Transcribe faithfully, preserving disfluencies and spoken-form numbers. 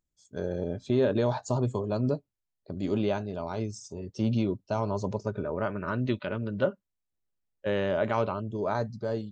آه، في ليا واحد صاحبي في هولندا، كان بيقول لي يعني لو عايز تيجي وبتاع، وانا اظبط لك الاوراق من عندي وكلام من ده. آه، اجي اقعد عنده، قاعد بقى